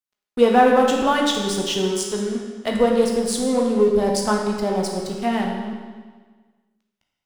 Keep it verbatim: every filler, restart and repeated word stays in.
We are very much obliged to Mister Chilston, and when he has been sworn he will perhaps kindly tell us what he can.